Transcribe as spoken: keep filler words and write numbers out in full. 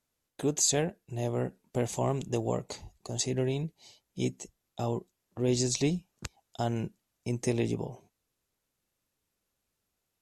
Kreutzer never performed the work, considering it outrageously unintelligible.